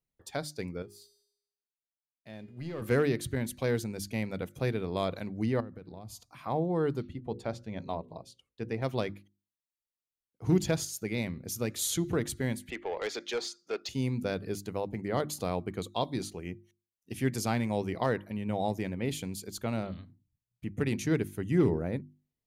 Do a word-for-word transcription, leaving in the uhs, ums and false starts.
testing this. And we are very experienced players in this game that have played it a lot, and we are a bit lost. How were the people testing it not lost? Did they have like, who tests the game? Is it like super experienced people, or is it just the team that is developing the art style? Because obviously, if you're designing all the art and you know all the animations, it's gonna mm. be pretty intuitive for you, right?